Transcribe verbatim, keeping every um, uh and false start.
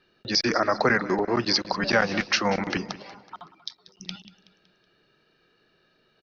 umuvugizi anakorerwe ubuvugizi ku bijyanye n icumbi